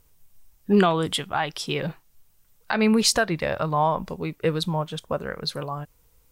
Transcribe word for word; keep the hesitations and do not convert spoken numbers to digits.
knowledge of I Q. I mean, we studied it a lot, but we it was more just whether it was reliable.